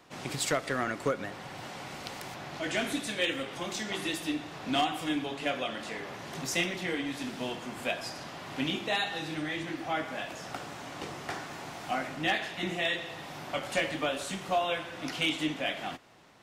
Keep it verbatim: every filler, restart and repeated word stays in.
and construct our own equipment. Our jumpsuits are made of a puncture-resistant, non-flammable Kevlar material, the same material used in a bulletproof vest. Beneath that is an arrangement of hard pads. Our neck and head are protected by the suit collar and caged impact helmet.